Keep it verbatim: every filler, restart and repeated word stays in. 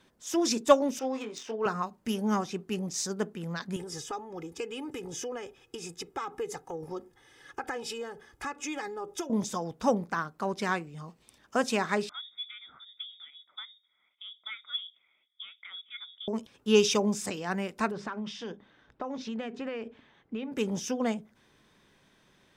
书是总书的书啦吼，秉吼是秉持的秉啦，林是双木林。这林秉书呢，伊是一百八十公分啊，但是呢，他居然哦重手痛打高嘉瑜哦，而且还也伤势啊呢，他的伤势。当时呢，这个林秉书呢。